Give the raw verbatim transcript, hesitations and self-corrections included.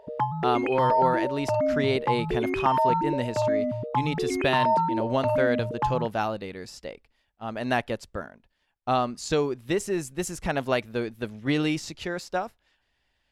um, or or at least create a kind of conflict in the history, you need to spend, you know, one third of the total validator's stake, um, and that gets burned. Um, so this is this is kind of like the the really secure stuff.